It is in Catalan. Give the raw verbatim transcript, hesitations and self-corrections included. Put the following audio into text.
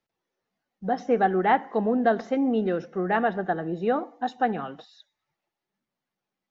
Va ser valorat com un dels cent millors programes de televisió espanyols.